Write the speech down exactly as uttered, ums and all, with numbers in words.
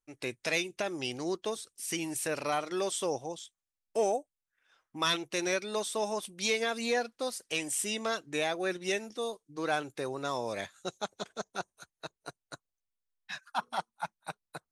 durante treinta minutos sin cerrar los ojos o mantener los ojos bien abiertos encima de agua hirviendo durante una hora.